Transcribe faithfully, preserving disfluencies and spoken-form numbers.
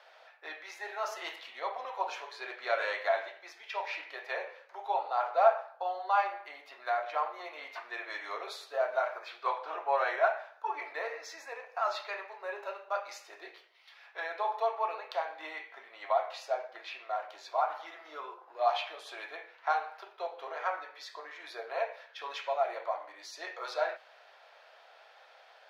e, bizleri nasıl etkiliyor? Bunu konuşmak üzere bir araya geldik. Biz birçok şirkete bu konularda online eğitimler, canlı yayın eğitimleri veriyoruz. Değerli arkadaşım Doktor Bora'yla. Bugün de sizlere birazcık hani bunları tanıtmak istedik. E, Doktor Bora'nın kendi kliniği var, kişisel gelişim merkezi var. yirmi yılı aşkın süredir hem tıp doktoru hem de psikoloji üzerine çalışmalar yapan birisi. Özel